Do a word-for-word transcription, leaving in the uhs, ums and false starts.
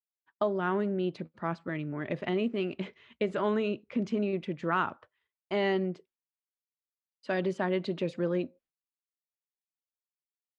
allowing me to prosper anymore. If anything, it's only continued to drop. And so I decided to just really